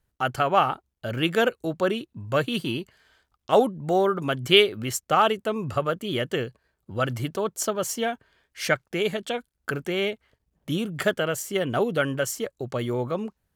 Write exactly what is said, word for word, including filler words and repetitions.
अथवा रिगर् उपरि बहिः औट्बोर्ड् मध्ये विस्तारितं भवति यत् वर्धितोत्सवस्य, शक्तेः च कृते दीर्घतरस्य नौदण्डस्य उपयोगं